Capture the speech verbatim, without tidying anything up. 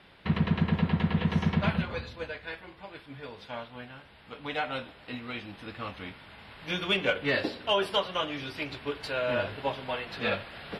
I don't know where this window came from, probably from Hill as far as we know. But we don't know any reason to the contrary. The, the window? Yes. Oh, it's not an unusual thing to put uh, yeah. the bottom one into yeah. a...